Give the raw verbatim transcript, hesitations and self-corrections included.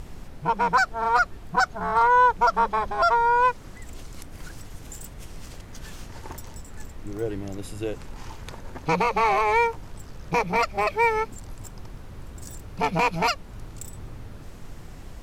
You ready, man? This is it.